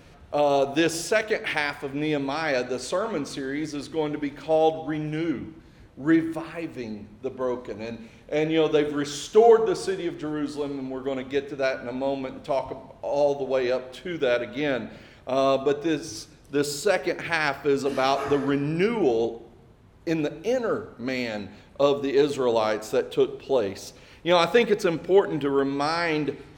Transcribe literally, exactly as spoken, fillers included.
Uh, this second half of Nehemiah, the sermon series, is going to be called Renew, reviving the broken. And, and you know, they've restored the city of Jerusalem, and we're going to get to that in a moment and talk all the way up to that again. Uh, but this, this second half is about the renewal in the inner man of the Israelites that took place. You know, I think it's important to remind